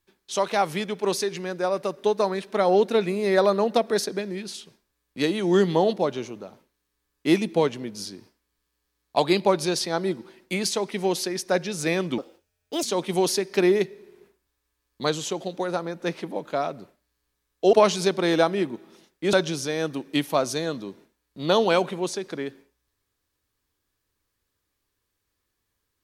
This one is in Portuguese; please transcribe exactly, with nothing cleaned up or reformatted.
Só que a vida e o procedimento dela está totalmente para outra linha e ela não está percebendo isso. E aí o irmão pode ajudar. Ele pode me dizer. Alguém pode dizer assim, amigo, isso é o que você está dizendo. Isso é o que você crê. Mas o seu comportamento está equivocado. Ou posso dizer para ele, amigo, isso que está dizendo e fazendo não é o que você crê.